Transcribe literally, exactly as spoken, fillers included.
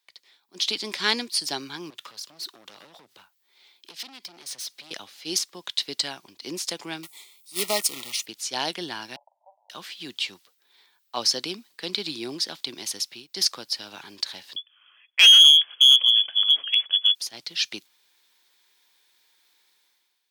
und steht in keinem Zusammenhang mit Kosmos oder Europa. Ihr findet den S S P auf Facebook, Twitter und Instagram, jeweils unter spezial gelagert auf YouTube. Außerdem könnt ihr die Jungs auf dem S S P Discord-Server antreffen. Webseite spät.